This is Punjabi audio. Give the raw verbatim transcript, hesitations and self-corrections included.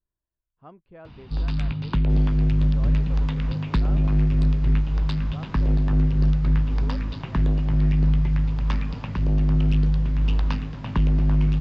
ਹਮ ਖਿਆਲ ਦੇਸ਼ਾਂ ਨਾਲ ਮਿਲ ਕੇ ਦੌਰੇ ਭਵਿੱਖ ਦੇ ਖਿਲਾਫ ਕੰਮ ਕਰਨ